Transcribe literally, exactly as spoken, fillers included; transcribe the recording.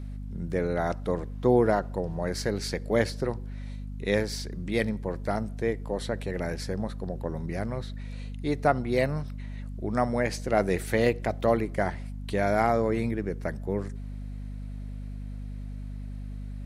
de la tortura como es el secuestro es bien importante, cosa que agradecemos como colombianos, y también una muestra de fe católica que ha dado Ingrid Betancourt